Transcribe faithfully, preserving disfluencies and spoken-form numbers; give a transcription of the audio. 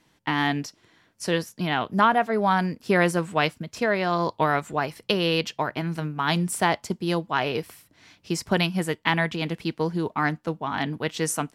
And so, just, you know, not everyone here is of wife material or of wife age or in the mindset to be a wife. He's putting his energy into people who aren't the one, which is something